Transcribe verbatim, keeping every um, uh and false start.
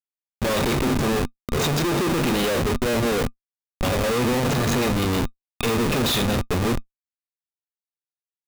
まあ結局卒業するときに、いや僕はもうあの英語の先生に英語教師になっても